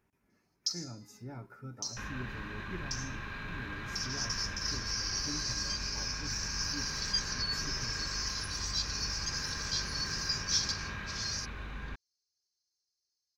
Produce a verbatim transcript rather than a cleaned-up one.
费朗齐亚科达是一种由意大利布伦西亚城制生产的保护伞系统及气泡伞。